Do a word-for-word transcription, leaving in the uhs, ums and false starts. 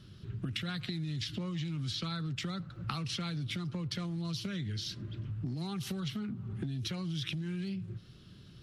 We're tracking the explosion of a Cybertruck outside the Trump Hotel in Las Vegas. Law enforcement and the intelligence community